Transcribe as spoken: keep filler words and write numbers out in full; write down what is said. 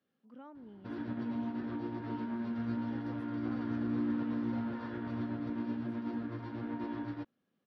Ogromnie jest to ciężkie.